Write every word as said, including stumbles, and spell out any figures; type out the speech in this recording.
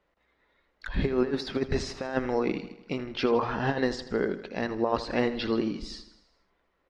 He lives with his family in Johannesburg and Los Angeles.